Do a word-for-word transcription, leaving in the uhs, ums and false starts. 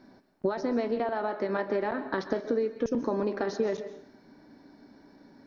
Goazen begirada bat ematera aztertu dituzun komunikazio esparruak.